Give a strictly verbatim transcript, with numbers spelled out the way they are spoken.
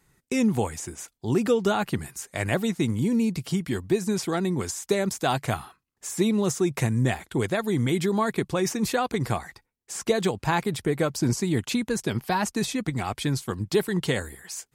Invoices, legal documents, and everything you need to keep your business running with Stamps dot com. Seamlessly connect with every major marketplace and shopping cart. Schedule package pickups and see your cheapest and fastest shipping options from different carriers.